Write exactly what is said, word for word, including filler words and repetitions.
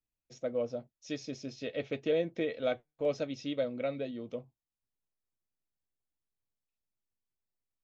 questa cosa. Sì, sì, sì, sì, effettivamente la cosa visiva è un grande aiuto.